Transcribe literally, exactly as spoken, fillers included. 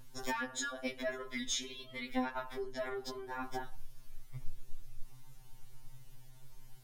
Sgaggio e carrotella cilindrica a punta arrotondata.